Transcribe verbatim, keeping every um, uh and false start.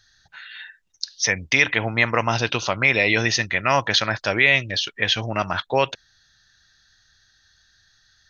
sentir que es un miembro más de tu familia. Ellos dicen que no, que eso no está bien, eso, eso es una mascota.